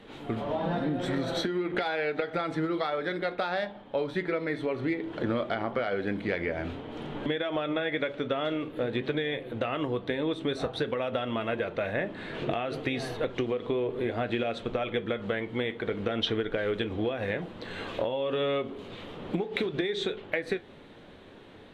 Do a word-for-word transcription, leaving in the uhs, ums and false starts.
शिविर का रक्तदान शिविरों का आयोजन करता है और उसी क्रम में इस वर्ष भी यहाँ पर आयोजन किया गया है। मेरा मानना है कि रक्तदान जितने दान होते हैं उसमें सबसे बड़ा दान माना जाता है। आज तीस अक्टूबर को यहाँ जिला अस्पताल के ब्लड बैंक में एक रक्तदान शिविर का आयोजन हुआ है और मुख्य उद्देश्य ऐसे